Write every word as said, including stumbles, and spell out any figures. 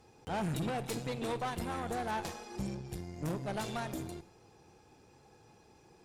อ่ะเมื่อกินปิ้งหนูบ้านเฮาเด้อละหนูกำลังมัน